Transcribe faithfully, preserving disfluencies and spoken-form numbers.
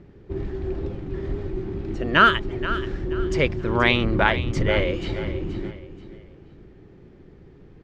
to not, not, not take the rain bite today.